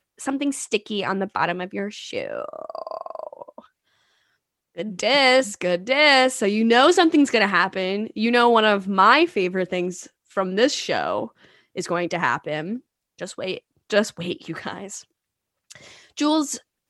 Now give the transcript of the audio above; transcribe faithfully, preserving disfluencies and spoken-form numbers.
something sticky on the bottom of your shoe. Good diss, good diss. So you know something's going to happen. You know one of my favorite things from this show is going to happen. Just wait. Just wait, you guys. Jules